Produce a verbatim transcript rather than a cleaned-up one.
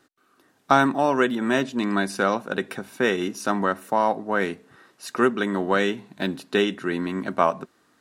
I'm already imagining myself at a cafe somewhere far away, scribbling away and daydreaming about the